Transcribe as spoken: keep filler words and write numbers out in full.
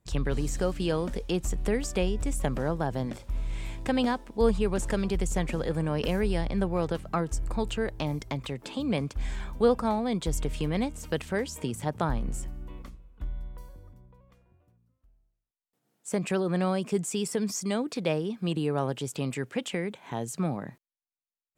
Kimberly Schofield. It's Thursday, December eleventh. Coming up, we'll hear what's coming to the Central Illinois area in the world of arts, culture, and entertainment. We'll call in just a few minutes, but first, these headlines. Central Illinois could see some snow today. Meteorologist Andrew Pritchard has more.